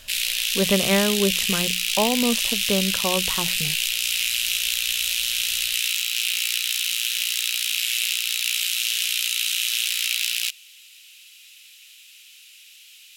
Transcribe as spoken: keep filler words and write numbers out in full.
with an air which might almost have been called passionate.